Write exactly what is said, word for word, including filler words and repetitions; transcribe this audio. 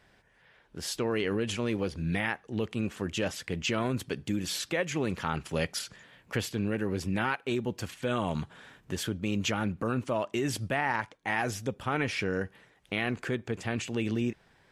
The story originally was Matt looking for Jessica Jones, but due to scheduling conflicts, Krysten Ritter was not able to film. This would mean Jon Bernthal is back as the Punisher and could potentially lead